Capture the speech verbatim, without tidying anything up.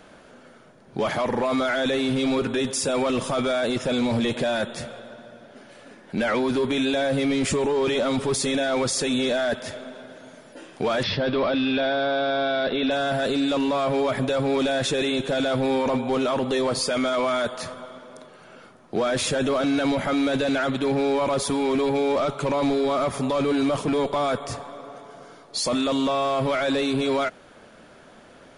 وحرم عليهم الرجس والخبائث المهلكات. نعوذ بالله من شرور أنفسنا والسيئات، وأشهد أن لا إله إلا الله وحده لا شريك له رب الأرض والسماوات، وأشهد أن محمدًا عبده ورسوله أكرم وأفضل المخلوقات، صلى الله عليه وعلى